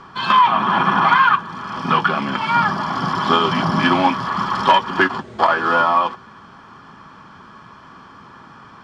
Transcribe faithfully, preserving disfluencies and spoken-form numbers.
No comment. So you, you don't want to talk to people while you're out.